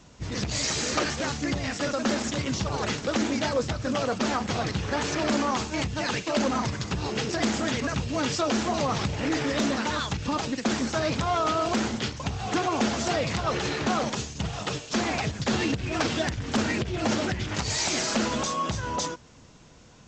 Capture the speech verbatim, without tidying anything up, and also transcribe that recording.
Stop the dance, cause I'm just getting started. Believe me, that was nothing but a brown buddy. That's going on, yeah, they going on. Take training, number one, so throw on. And if you're in the house, pump your feet and say, oh. Come on, say, oh, oh. Chad, believe me on that, believe me on that.